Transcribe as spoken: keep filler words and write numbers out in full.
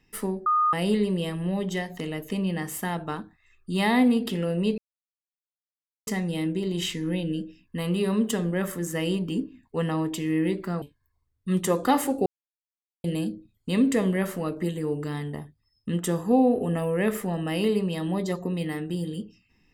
maili mia moja thelathini na saba, yaani kilomita mia mbili ishirini, na ndiyo mto mrefu zaidi unaotiririka. Mto Kafu kwa mwingine ni mto mrefu wa pili Uganda. Mto huu una urefu wa maili mia moja kumi na mbili,